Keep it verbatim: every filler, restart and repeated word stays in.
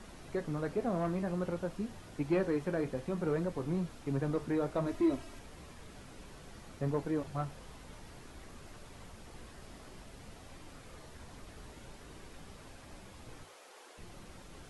¿Qué? ¿Que no la quiero, mamá? Mira, no me trata así. Si quiere reírse a la habitación, pero venga por mí, que me está dando frío acá metido. Tengo frío, mamá.